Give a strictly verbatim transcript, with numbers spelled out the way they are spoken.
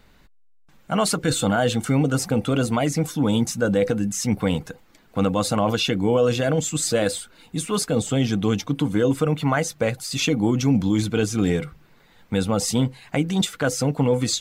A nossa personagem foi uma das cantoras mais influentes da década de cinquenta. Quando a bossa nova chegou, ela já era um sucesso, e suas canções de dor de cotovelo foram o que mais perto se chegou de um blues brasileiro. Mesmo assim, a identificação com o novo estilo